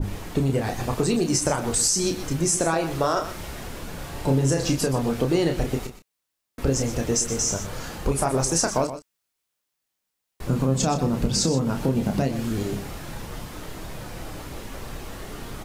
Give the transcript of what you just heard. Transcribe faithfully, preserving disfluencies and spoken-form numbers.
Tu mi dirai, eh, ma così mi distrago. Sì, ti distrai, ma come esercizio va molto bene perché ti presenti a te stessa. Puoi fare la stessa cosa. Ho incrociato una persona con i capelli